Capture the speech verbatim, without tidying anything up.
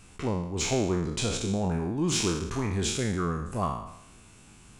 Plum was holding the testimonial loosely between his finger and thumb.